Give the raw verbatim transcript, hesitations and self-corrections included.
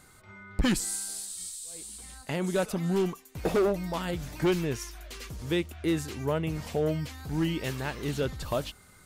Peace. And we got some room. Oh my goodness. Vic is running home free, and that is a touch.